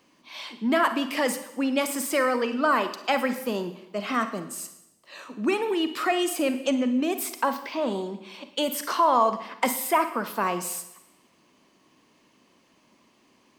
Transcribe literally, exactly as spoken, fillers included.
not because we necessarily like everything that happens. When we praise him in the midst of pain, it's called a sacrifice.